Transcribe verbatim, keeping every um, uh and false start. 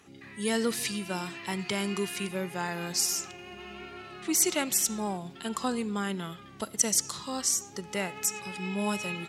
yellow fever, and dengue fever virus. We see them small and call it minor, but it has caused the death of more than we